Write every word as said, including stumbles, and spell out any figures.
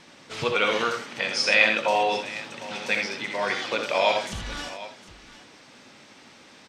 flip it over and sand all the things that you've already clipped off.